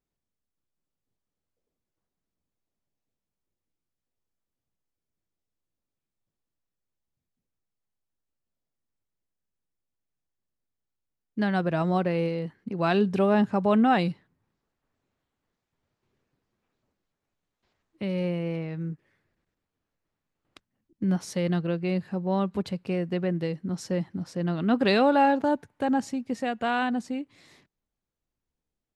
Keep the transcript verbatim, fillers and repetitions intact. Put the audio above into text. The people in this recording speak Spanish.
No, no, pero amor, eh, igual droga en Japón no hay. Eh, no sé, no creo que en Japón, pucha, es que depende, no sé, no sé, no, no creo la verdad tan así que sea tan así.